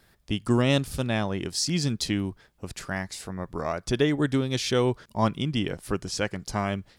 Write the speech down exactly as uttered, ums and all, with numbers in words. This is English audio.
the grand finale of Season two of Tracks from Abroad. Today we're doing a show on India for the second time,